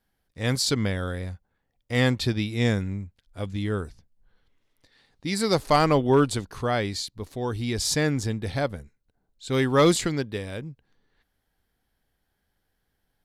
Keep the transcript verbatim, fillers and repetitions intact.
and Samaria, and to the end of the earth. These are the final words of Christ before he ascends into heaven. So he rose from the dead.